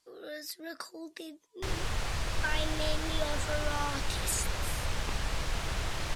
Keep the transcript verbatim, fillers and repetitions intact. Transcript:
was recorded by many other artists.